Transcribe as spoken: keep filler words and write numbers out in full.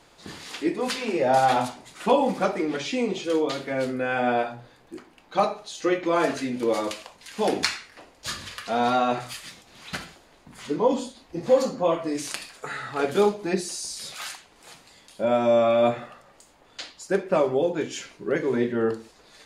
It will be a foam cutting machine, so I can uh, cut straight lines into a foam. Uh, the most important part is I built this uh, step-down voltage regulator